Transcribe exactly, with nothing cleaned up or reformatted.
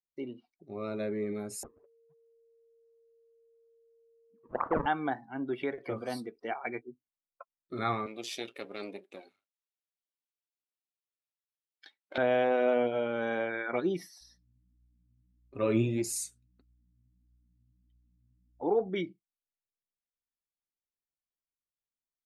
سل ولا بيمس. عمه عنده شركة براند بتاع حاجة كده؟ لا ما عندوش شركة براند بتاعه. آه رئيس رئيس أوروبي.